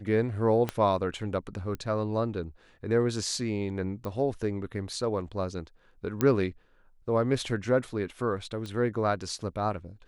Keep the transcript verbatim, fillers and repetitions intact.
Again, her old father turned up at the hotel in London, and there was a scene, and the whole thing became so unpleasant that really, though I missed her dreadfully at first, I was very glad to slip out of it.